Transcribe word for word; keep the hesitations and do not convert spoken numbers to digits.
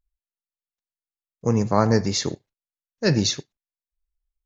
Win yebɣan ad isew, ad isew.